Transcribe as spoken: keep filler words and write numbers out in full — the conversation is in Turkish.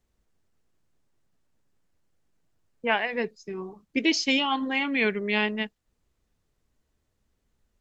Ya evet ya. Bir de şeyi anlayamıyorum yani.